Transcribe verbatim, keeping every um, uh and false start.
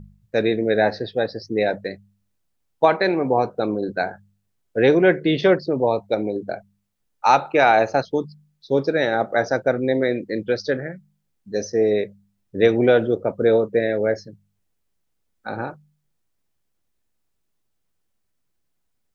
शरीर में रैशेस वैशेस ले आते हैं। कॉटन में बहुत कम मिलता है, रेगुलर टी शर्ट्स में बहुत कम मिलता है। आप क्या ऐसा सोच सोच रहे हैं, आप ऐसा करने में इंटरेस्टेड हैं, जैसे रेगुलर जो कपड़े होते हैं वैसे? हाँ हाँ।